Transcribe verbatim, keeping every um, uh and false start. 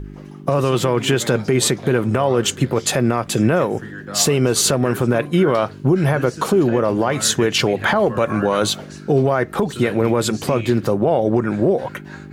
Others are just a basic bit of knowledge people tend not to know, same as someone from that era wouldn't have a clue what a light switch or a power button was, or why Pokémon when it wasn't plugged into the wall wouldn't work.